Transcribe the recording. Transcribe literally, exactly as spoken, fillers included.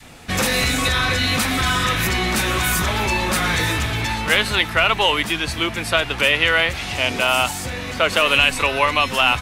This is incredible. We do this loop inside the bay here, right? And uh, starts out with a nice little warm-up lap.